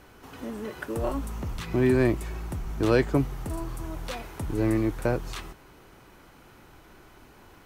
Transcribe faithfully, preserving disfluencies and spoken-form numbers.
Is it cool? What do you think? You like them? Is them your new pets?